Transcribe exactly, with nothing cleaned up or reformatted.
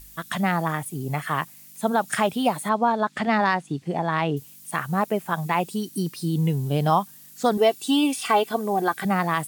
ลัคนาราศีนะคะสำหรับใครที่อยากทราบว่าลัคนาราศีคืออะไรสามารถไปฟังได้ที่ อี พี หนึ่งเลยเนาะส่วนเว็บที่ใช้คำนวณลัคนารา